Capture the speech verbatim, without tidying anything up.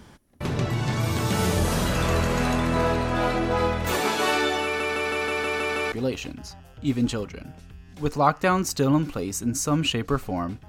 Even children. With lockdowns still in place in some shape or form,